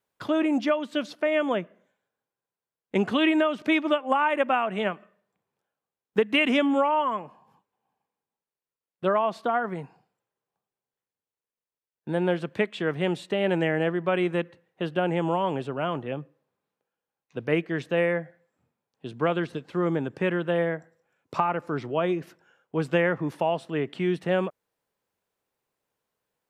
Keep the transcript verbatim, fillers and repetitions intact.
including Joseph's family, including those people that lied about him, that did him wrong. They're all starving. And then there's a picture of him standing there, and everybody that has done him wrong is around him. The baker's there. His brothers that threw him in the pit are there. Potiphar's wife was there, who falsely accused him.